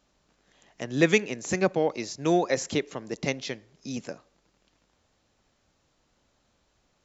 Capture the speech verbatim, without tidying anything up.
And living in Singapore is no escape from the tension either.